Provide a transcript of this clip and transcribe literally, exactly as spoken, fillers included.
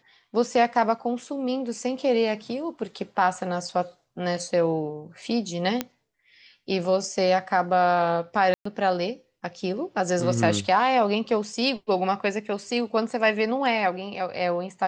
você acaba consumindo sem querer aquilo, porque passa na sua, no seu feed, né? E você acaba parando para ler aquilo. Às vezes você uhum. acha que ah, é alguém que eu sigo, alguma coisa que eu sigo. Quando você vai ver, não é. Alguém, é, é o Instagram